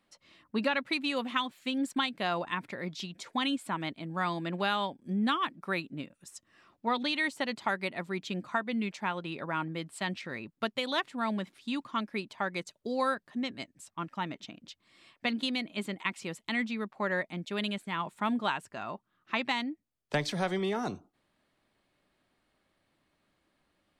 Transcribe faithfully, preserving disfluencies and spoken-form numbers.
We got a preview of how things might go after a G twenty summit in Rome, and, well, not great news. World leaders set a target of reaching carbon neutrality around mid-century, but they left Rome with few concrete targets or commitments on climate change. Ben Geman is an Axios energy reporter and joining us now from Glasgow. Hi, Ben. Thanks for having me on.